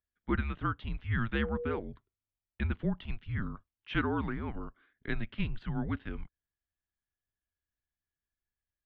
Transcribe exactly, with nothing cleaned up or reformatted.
but in the thirteenth year they rebelled. In the fourteenth year, Chedorlaomer and the kings who were with him